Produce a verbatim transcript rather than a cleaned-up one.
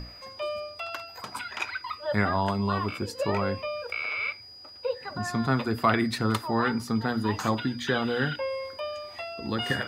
They're all in love with this toy. And sometimes they fight each other for it, and sometimes they help each other. But look at